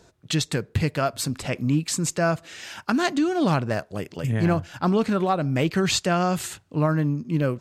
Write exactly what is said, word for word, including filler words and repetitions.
just to pick up some techniques and stuff. I'm not doing a lot of that lately. Yeah. You know, I'm looking at a lot of maker stuff, learning, you know,